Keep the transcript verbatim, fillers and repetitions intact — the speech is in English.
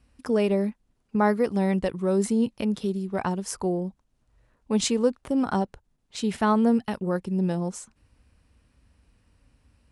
Later, Margaret learned that Rosie and Katie were out of school. When she looked them up, she found them at work in the mills.